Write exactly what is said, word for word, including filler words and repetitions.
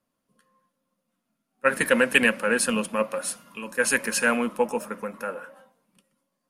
Prácticamente ni aparece en los mapas, lo que hace que sea muy poco frecuentada.